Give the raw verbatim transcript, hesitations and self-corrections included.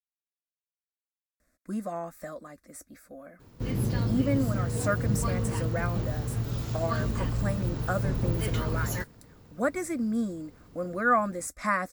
We've all felt like this before. Even when our circumstances around us are proclaiming other things in our life. What does it mean when we're on this path